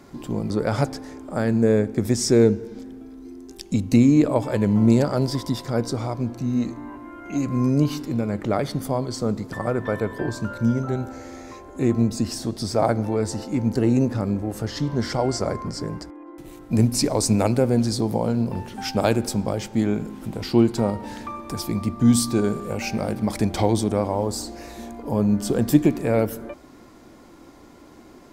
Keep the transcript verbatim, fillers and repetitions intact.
Also er hat eine gewisse Idee, auch eine Mehransichtigkeit zu haben, die eben nicht in einer gleichen Form ist, sondern die gerade bei der großen Knienden eben sich sozusagen, wo er sich eben drehen kann, wo verschiedene Schauseiten sind. Nimmt sie auseinander, wenn Sie so wollen, und schneidet zum Beispiel an der Schulter, deswegen die Büste, er schneidet, macht den Torso daraus, und so entwickelt er